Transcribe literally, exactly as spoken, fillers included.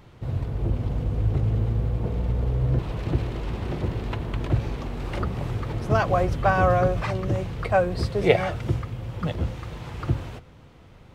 So that way's Barrow on the coast, isn't yeah. it? Yeah.